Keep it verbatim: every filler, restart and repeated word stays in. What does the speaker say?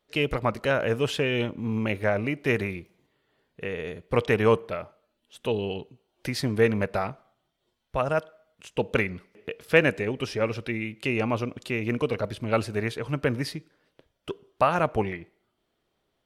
και πραγματικά έδωσε μεγαλύτερη ε, προτεραιότητα στο τι συμβαίνει μετά παρά στο πριν. Ε, φαίνεται ούτως ή άλλως ότι και η Amazon και γενικότερα κάποιες μεγάλες εταιρείες έχουν επενδύσει το, πάρα πολύ